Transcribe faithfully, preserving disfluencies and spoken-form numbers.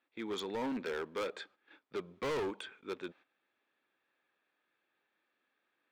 He was alone there, but the boat that the